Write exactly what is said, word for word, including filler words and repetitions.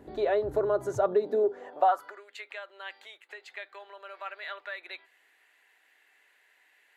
A informace z updateu vás budou čekat na geek tečka com lomeno varmy L P, kde